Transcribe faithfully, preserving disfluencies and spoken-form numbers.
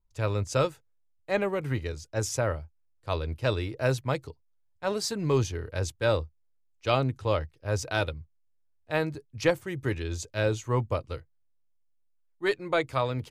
Talents of Anna Rodriguez as Sarah, Colin Kelly as Michael, Allison Mosier as Belle, John Clark as Adam, and Jeffrey Bridges as Roe Butler. Written by Colin